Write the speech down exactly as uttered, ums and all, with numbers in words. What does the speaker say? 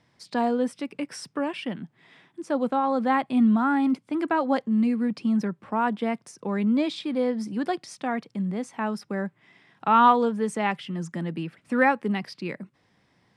stylistic expression. And so with all of that in mind, think about what new routines or projects or initiatives you would like to start in this house where all of this action is going to be throughout the next year.